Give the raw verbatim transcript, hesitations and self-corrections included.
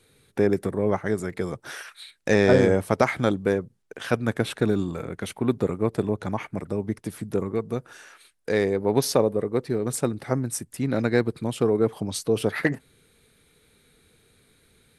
التالت الرابع حاجة زي كده. آه ايوه. فتحنا الباب، خدنا كشكل ال- كشكول الدرجات اللي هو كان احمر ده وبيكتب فيه الدرجات ده. آه ببص على درجاتي، مثلا الامتحان من ستين انا جايب اتناشر وجايب خمستاشر حاجه.